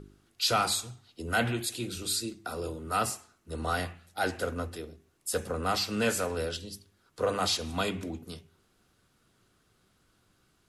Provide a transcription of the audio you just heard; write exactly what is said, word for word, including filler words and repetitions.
часу і надлюдських зусиль, але у нас немає альтернативи. Це про нашу незалежність, про наше майбутнє.